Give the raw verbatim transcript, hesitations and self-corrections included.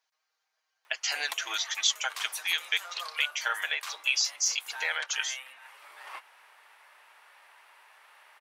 A tenant who is constructively evicted may terminate the lease and seek damages.